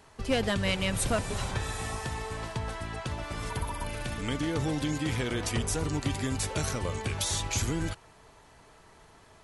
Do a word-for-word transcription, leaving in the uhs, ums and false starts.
ერთი ადამიანია მსხვა მედია ჰოლდინგი ჰერეთი წარმოგიდგენთ ახალ ამბებს. ჩვენ